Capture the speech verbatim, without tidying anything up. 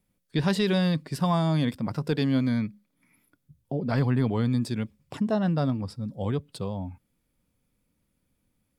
그게 사실은 그 상황에 이렇게 맞닥뜨리면은 어 나의 권리가 뭐였는지를 판단한다는 것은 어렵죠.